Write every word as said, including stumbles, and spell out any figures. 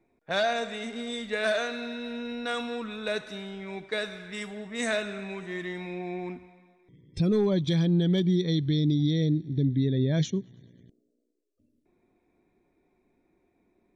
هذه جهنم التي يكذب بها المجرمون تنوى جهنم دي أي بينيين دنبيلياشو